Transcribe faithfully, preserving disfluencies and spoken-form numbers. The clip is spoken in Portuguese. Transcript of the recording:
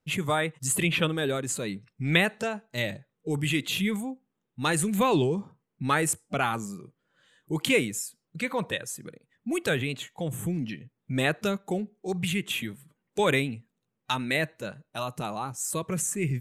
A gente vai destrinchando melhor isso aí. Meta é objetivo mais um valor mais prazo. O que é isso? O que acontece, Ibrahim? Muita gente confunde meta com objetivo. Porém, a meta, ela tá lá só para servir